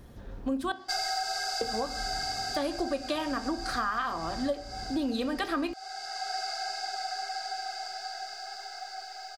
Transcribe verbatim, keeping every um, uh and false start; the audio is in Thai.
มึงช่วยโอ๊ยจะให้กูไปแก้นัดลูกค้าเหรอเลยอย่างนี้มันก็ทำให้